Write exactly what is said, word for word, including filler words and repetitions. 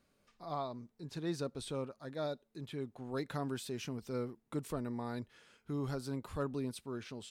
Um, in today's episode, I got into a great conversation with a good friend of mine who has an incredibly inspirational